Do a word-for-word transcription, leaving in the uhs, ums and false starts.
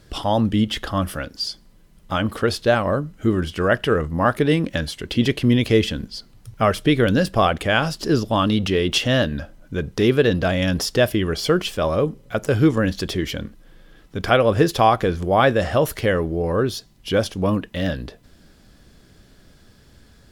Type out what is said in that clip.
Palm Beach Conference. I'm Chris Dower, Hoover's Director of Marketing and Strategic Communications. Our speaker in this podcast is Lonnie J. Chen, the David and Diane Steffi Research Fellow at the Hoover Institution. The title of his talk is Why the Healthcare Wars Just Won't End.